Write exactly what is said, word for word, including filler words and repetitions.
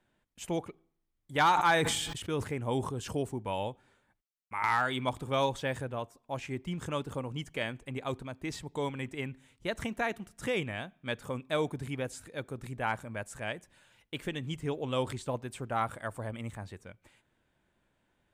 Stok, ja, Ajax speelt geen hoge schoolvoetbal. Maar je mag toch wel zeggen dat als je je teamgenoten gewoon nog niet kent en die automatismen komen niet in, je hebt geen tijd om te trainen, hè? Met gewoon elke drie, wedst- elke drie dagen een wedstrijd. Ik vind het niet heel onlogisch dat dit soort dagen er voor hem in gaan zitten.